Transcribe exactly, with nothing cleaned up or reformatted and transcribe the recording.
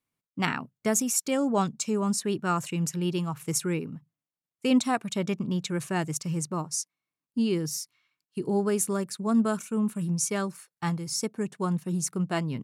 Now, does he still want two ensuite bathrooms leading off this room? The interpreter didn't need to refer this to his boss. Yes, he always likes one bathroom for himself and a separate one for his companion.